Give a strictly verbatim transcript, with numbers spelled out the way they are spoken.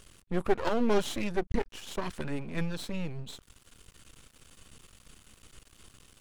You could almost see the pitch softening in the seams.